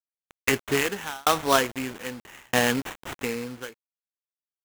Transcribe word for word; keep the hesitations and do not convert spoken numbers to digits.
it did have like these intense scenes, like